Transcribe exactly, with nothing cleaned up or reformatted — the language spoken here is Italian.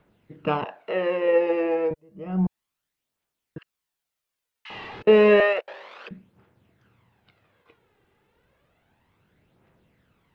Ta- eh, vediamo. Eh,